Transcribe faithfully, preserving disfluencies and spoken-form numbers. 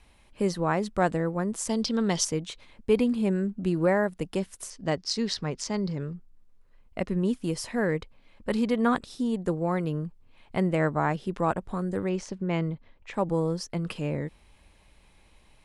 His wise brother once sent him a message, bidding him beware of the gifts that Zeus might send him. Epimetheus heard, but he did not heed the warning, and thereby he brought upon the race of men troubles and cares.